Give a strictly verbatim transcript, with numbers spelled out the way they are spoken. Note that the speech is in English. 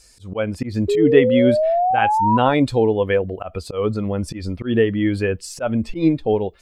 When season two debuts, that's nine total available episodes. And when season three debuts, it's seventeen total